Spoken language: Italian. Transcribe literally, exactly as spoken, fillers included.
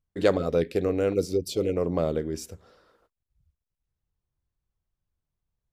Chiamata è che non è una situazione normale questa.